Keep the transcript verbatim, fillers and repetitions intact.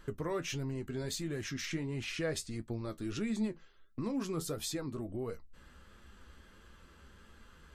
прочными и приносили ощущение счастья и полноты жизни, нужно совсем другое.